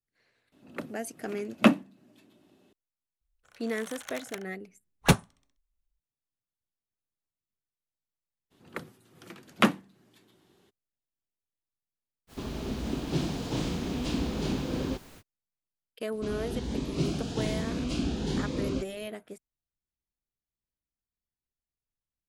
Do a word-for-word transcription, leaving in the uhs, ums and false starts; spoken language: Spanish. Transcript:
básicamente. Finanzas personales. Que uno desde pequeñito pueda aprender a que